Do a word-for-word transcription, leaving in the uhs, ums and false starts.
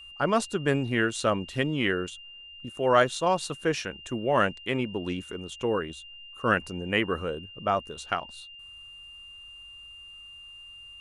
I must have been here some ten years before I saw sufficient to warrant any belief in the stories current in the neighborhood about this house.